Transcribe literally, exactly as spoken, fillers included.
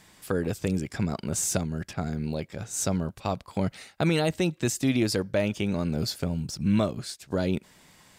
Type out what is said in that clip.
for the things that come out in the summertime, like a summer popcorn. I mean, I think the studios are banking on those films most, right?